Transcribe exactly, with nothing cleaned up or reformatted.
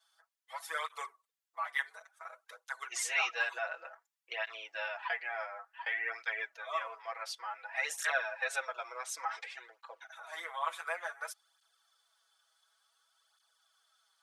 حط فيها هوت دوج مع جبنه فتاكل ازاي ده؟ لا لا يعني ده حاجه حاجه جامده جدا. دي اول مره اسمع عنها. هذا هذا ما لم نسمع به من قبل. ايوه ما اعرفش دايما الناس